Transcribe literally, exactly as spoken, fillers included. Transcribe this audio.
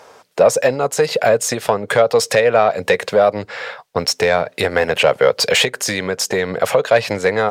Das ändert sich, als sie von Curtis Taylor entdeckt werden und der ihr Manager wird. Er schickt sie mit dem erfolgreichen Sänger